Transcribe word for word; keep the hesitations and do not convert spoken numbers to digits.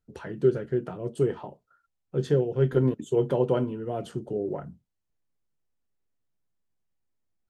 排队才可以打到最好，而且我会跟你说高端你没办法出国玩。